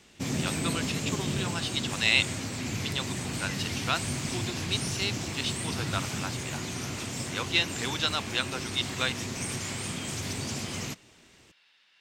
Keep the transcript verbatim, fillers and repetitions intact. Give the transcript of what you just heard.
연금을 최초로 수령하시기 전에 국민연금공단에 제출한 소득 및 세액공제 신고서에 따라 달라집니다. 여기엔 배우자나 부양가족이 누가 있는지